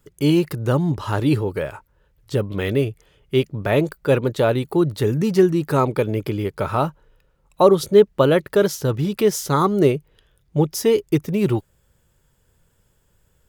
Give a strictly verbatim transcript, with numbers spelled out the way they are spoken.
एकदम भारी हो गया जब मैंने एक बैंक कर्मचारी को जल्दी जल्दी काम करने के लिए कहा और उसने पलटकर सभी के सामने मुझसे इतनी रुख